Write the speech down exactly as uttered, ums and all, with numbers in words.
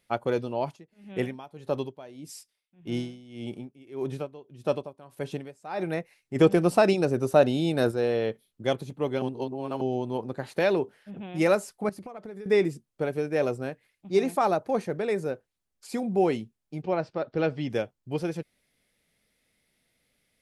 a Coreia do Norte, uhum. ele mata o ditador do país, uhum. e, e, e o ditador, o ditador tava tendo uma festa de aniversário, né? Então tem dançarinas, é, dançarinas, é, garotas de programa no, no, no, no castelo, uhum. e elas começam a implorar pela vida deles, pela vida delas, né? Uhum. E ele fala, poxa, beleza, se um boi implorasse pra, pela vida, você deixa